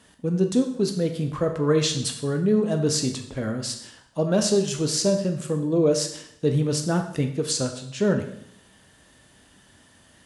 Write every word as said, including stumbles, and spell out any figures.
When the Duke was making preparations for a new embassy to Paris, a message was sent him from Louis that he must not think of such a journey.